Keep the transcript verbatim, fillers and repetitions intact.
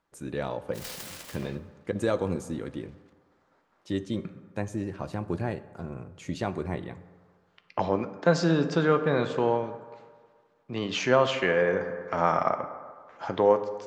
资料分析，可能跟资料工程师有点接近，但是好像不太，嗯，取向不太一样。哦，但是这就变成说，你需要学啊、呃、很多